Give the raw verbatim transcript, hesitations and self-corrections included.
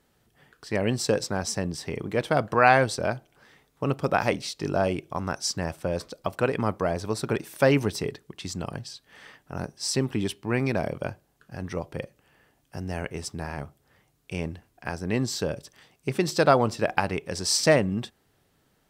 See our inserts and our sends here. We go to our browser. I want to put that H delay on that snare first. I've got it in my browser. I've also got it favorited, which is nice. And I simply just bring it over and drop it. And there it is now in as an insert. If instead I wanted to add it as a send,